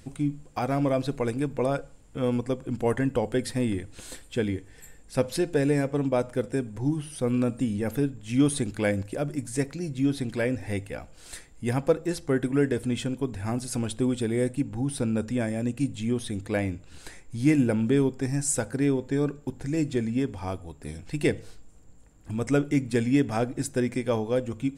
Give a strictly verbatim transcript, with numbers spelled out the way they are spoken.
क्योंकि आराम आराम से पढ़ेंगे, बड़ा आ, मतलब इम्पॉर्टेंट टॉपिक्स हैं ये। चलिए सबसे पहले यहाँ पर हम बात करते हैं भूसंनति या फिर जियोसिंक्लाइन की। अब एग्जैक्टली जियोसिंक्लाइन है क्या, यहाँ पर इस पर्टिकुलर डेफिनेशन को ध्यान से समझते हुए चलेगा कि भूसंनतियाँ यानी कि जियोसिंक्लाइन ये लंबे होते हैं, सकरे होते हैं और उथले जलीय भाग होते हैं। ठीक है, मतलब एक जलीय भाग इस तरीके का होगा जो कि